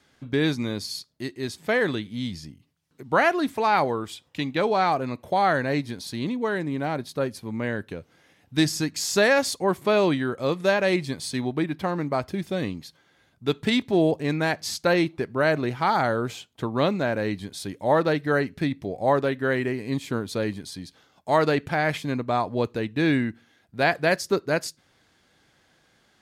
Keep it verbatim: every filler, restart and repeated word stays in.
business is fairly easy. Bradley Flowers can go out and acquire an agency anywhere in the United States of America. The success or failure of that agency will be determined by two things. The people in that state that Bradley hires to run that agency, are they great people? Are they great insurance agencies? Are they passionate about what they do? That that's the that's